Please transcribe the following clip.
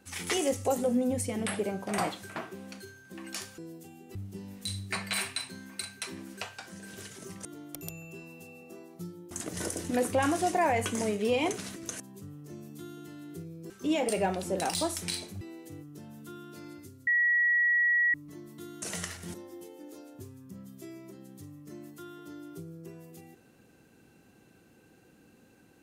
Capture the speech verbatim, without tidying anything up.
y después los niños ya no quieren comer. Mezclamos otra vez muy bien y agregamos el ajos.